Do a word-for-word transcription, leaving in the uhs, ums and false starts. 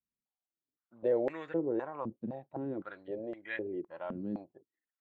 De una u otra manera los tres están aprendiendo inglés literalmente.